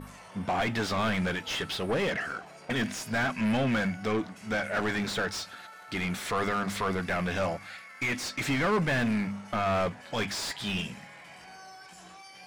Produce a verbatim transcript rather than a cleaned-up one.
by design that it chips away at her. And it's that moment though that everything starts getting further and further down the hill. It's, if you've ever been uh, like skiing,